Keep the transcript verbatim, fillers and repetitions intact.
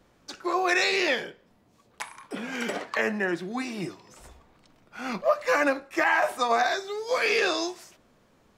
Screw it in. And there's wheels. What kind of castle has wheels?